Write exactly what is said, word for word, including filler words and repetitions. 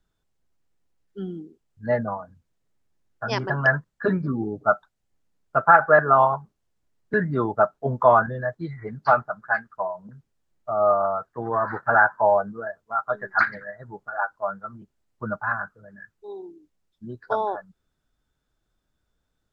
อืมแน่นอนทั้งเนี่ยมันเป็นนี้ทั้งนั้นขึ้นอยู่กับสภาพแวดล้อมขึ้นอยู่กับองค์กรด้วยนะที่เห็นความสำคัญของเอ่อตัวบุคลากรด้วยว่าเขาอืจะทำยังไงมให้บุคลากรเขามีคุณภาพด้วยนะอืมนี่ก็ สำคัญ